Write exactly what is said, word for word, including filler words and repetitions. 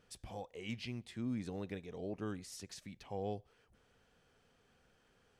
Is Paul aging too? He's only going to get older. He's six feet tall.